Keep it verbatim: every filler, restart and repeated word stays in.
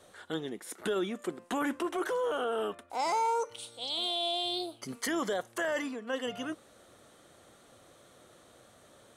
I'm gonna expel you from the Party Pooper Club! Okay. Until that fatty, you're not gonna give him